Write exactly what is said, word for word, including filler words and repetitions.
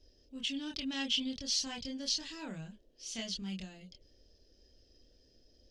"Would you not imagine it a sight in the Sahara?" says my guide.